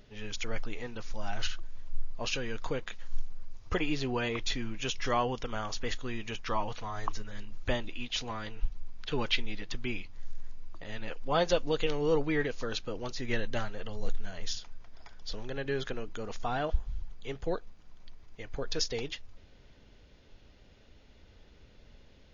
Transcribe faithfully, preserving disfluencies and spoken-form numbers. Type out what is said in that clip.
just directly into Flash. I'll show you a quick, pretty easy way to just draw with the mouse. Basically, you just draw with lines and then bend each line to what you need it to be. And it winds up looking a little weird at first, but once you get it done, it'll look nice. So what I'm going to do is going to go to File, Import, Import to Stage.